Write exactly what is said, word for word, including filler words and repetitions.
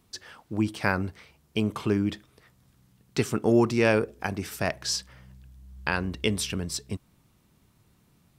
We can include different audio and effects and instruments in